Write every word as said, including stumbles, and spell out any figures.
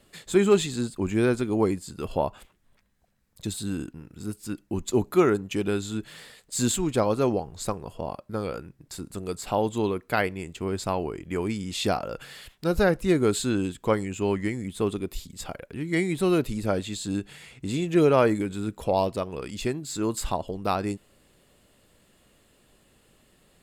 所以说，其实我觉得在这个位置的话，就是嗯，是指我我个人觉得是指数假如在往上的话，那个整个操作的概念就会稍微留意一下了。那再来第二个是关于说元宇宙这个题材了，就元宇宙这个题材其实已经热到一个就是夸张了，以前只有炒宏达电。